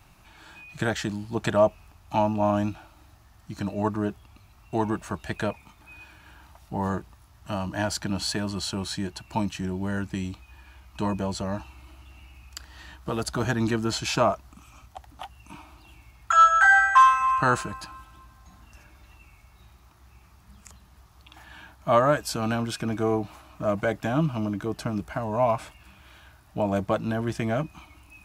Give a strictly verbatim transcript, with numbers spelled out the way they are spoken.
You could actually look it up online. You can order it, order it for pickup, or um, asking a sales associate to point you to where the doorbells are. But let's go ahead and give this a shot. Perfect. Alright, so now I'm just going to go uh, back down. I'm going to go turn the power off while I button everything up.